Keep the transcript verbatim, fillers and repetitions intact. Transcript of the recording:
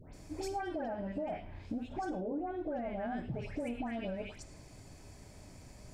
십 년도였는데 이천오 년도에는 백 세 이상의 노예